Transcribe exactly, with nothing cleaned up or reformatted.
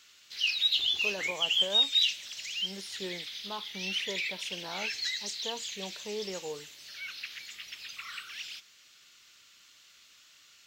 Collaborateurs, Monsieur Marc-Michel Personnage, acteurs qui ont créé les rôles.